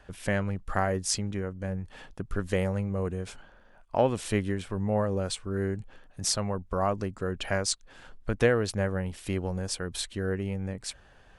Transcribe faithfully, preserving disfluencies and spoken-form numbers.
Family pride seemed to have been the prevailing motive. All the figures were more or less rude, and some were broadly grotesque, but there was never any feebleness or obscurity in the expression.